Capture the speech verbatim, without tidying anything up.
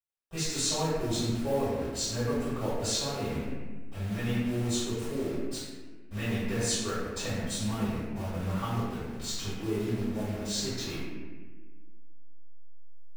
His disciples and followers never forgot the saying, and many wars were fought, many desperate attempts made by the Mohammedans to win and bomb the city.